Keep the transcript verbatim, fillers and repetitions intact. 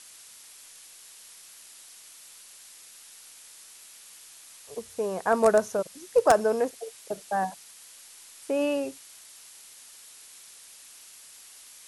Sí, amoroso. Es que cuando uno está... Sí,